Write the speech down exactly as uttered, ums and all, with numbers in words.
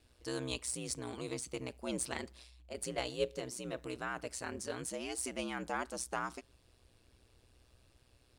të mjekësisë në Universitetin e Queensland, e cila jepte mësime private kësaj nxënëseje, si dhe një antar të stafit